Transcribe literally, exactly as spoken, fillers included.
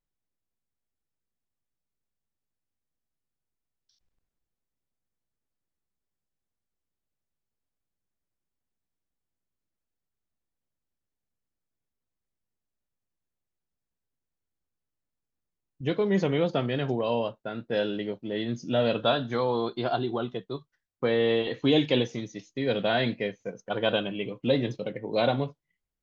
Yo con mis amigos también he jugado bastante al League of Legends. La verdad, yo, y al igual que tú, fue, fui el que les insistí, ¿verdad?, en que se descargaran el League of Legends para que jugáramos.